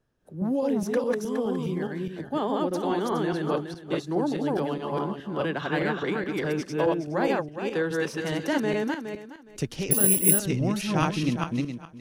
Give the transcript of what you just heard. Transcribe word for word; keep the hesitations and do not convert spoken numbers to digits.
What is going on here? Well, what's going on is what is normally going on, but at a higher rate because, oh, right, there's this pandemic. To Caitlin, it's more shocking and